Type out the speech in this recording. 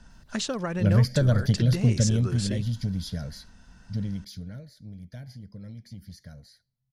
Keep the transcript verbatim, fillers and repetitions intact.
I shall write a note to her today, said Lucy. Privilegis judicials, jurisdiccionals, militars i econòmics i fiscals.